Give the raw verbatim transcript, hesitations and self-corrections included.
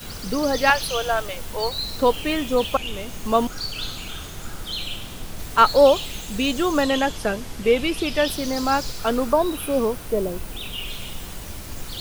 दो हज़ार सोलह में ओ थोपिल जोपन में मम आ ओ बीजू मेननक संग बेबी सीटर सिनेमाक अनुबंध सेहो केलथि।